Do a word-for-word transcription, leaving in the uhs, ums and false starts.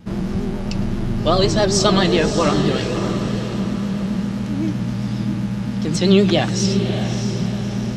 Well, at least I have some idea of what I'm doing. Continue? Yes.